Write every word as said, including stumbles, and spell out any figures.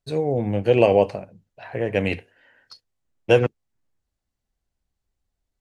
ومن غير لخبطه يعني حاجه جميله. ده